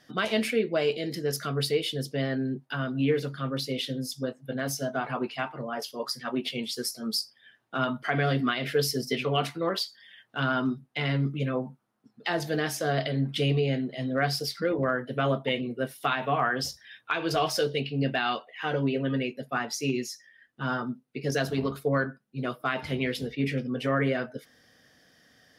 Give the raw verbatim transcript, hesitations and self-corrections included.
My entryway into this conversation has been um, years of conversations with Vanessa about how we capitalize folks and how we change systems. Um, primarily, my interest is digital entrepreneurs. Um, and, you know, as Vanessa and Jamie and, and the rest of this crew were developing the five R's, I was also thinking about how do we eliminate the five C's? Um, because as we look forward, you know, five, ten years in the future, the majority of the